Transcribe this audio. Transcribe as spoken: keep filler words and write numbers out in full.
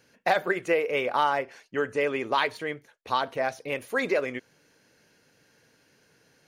Everyday A I, your daily live stream, podcast, and free daily news.